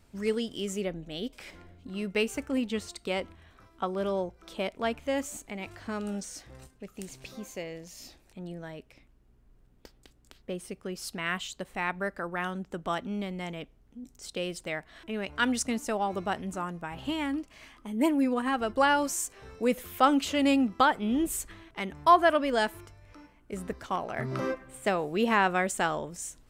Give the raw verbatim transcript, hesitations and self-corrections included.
really easy to make. You basically just get a little kit like this, and it comes with these pieces, and you like basically smash the fabric around the button and then it stays there. Anyway, I'm just gonna sew all the buttons on by hand, and then we will have a blouse with functioning buttons, and all that'll be left is the collar. So we have ourselves